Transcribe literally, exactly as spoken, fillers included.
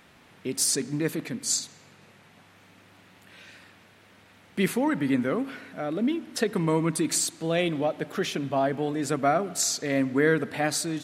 its significance. Before we begin, though, uh, let me take a moment to explain what the Christian Bible is about and where the passage